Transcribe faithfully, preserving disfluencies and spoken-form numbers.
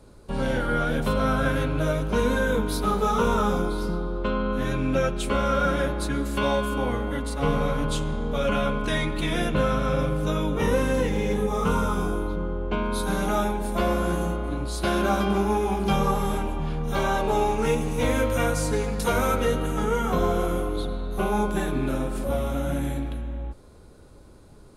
Where I find a glimpse of us, and I try to fall for her touch, but I'm thinking of the way it was. Said I'm fine and said I moved on. I'm only here passing time in her arms, hoping I find